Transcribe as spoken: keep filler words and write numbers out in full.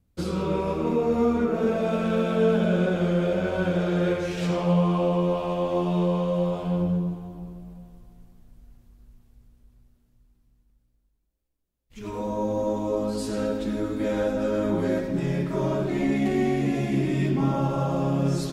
Joseph together with Nicodemus